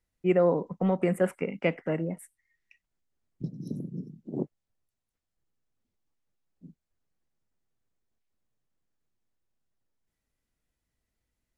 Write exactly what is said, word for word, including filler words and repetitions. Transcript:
o cómo piensas que, que actuarías?